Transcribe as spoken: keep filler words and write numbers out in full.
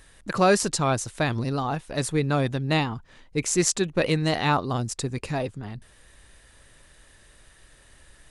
The closer ties of family life, as we know them now, existed but in their outlines to the caveman.